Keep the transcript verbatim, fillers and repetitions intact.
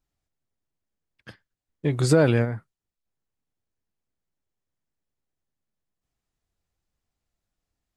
E, güzel ya.